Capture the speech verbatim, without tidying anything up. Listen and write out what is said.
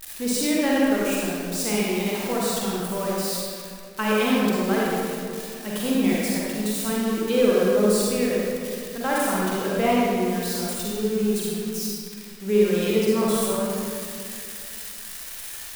Monsieur then approached them, saying in a hoarse tone of voice, "I am delighted. I came here expecting to find you ill and low spirited, and I find you abandoning yourself to your amusements. Really, it is most fortunate."